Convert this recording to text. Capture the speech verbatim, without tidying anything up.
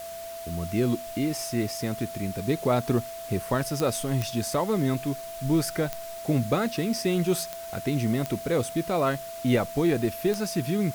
O modelo E C cento e trinta B quatro reforça as ações de salvamento, busca, combate a incêndios, atendimento pré-hospitalar e apoio à defesa civil em